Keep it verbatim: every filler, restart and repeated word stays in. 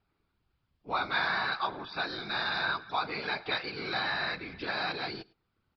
وما أرسلنا قبلك إلا رجالا